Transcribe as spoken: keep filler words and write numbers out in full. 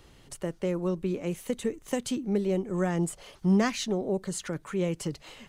that there will be a thirty million rands national orchestra created.